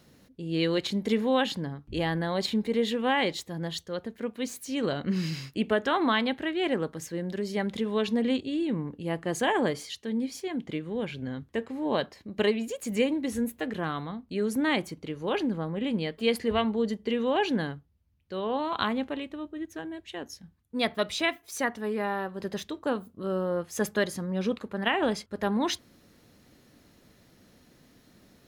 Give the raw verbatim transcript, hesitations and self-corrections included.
Ей очень тревожно, и она очень переживает, что она что-то пропустила. И потом Аня проверила по своим друзьям, тревожно ли им, и оказалось, что не всем тревожно. Так вот, проведите день без Инстаграма и узнайте, тревожно вам или нет. Если вам будет тревожно, то Аня Политова будет с вами общаться. Нет, вообще вся твоя вот эта штука э, со сторисом мне жутко понравилась, потому что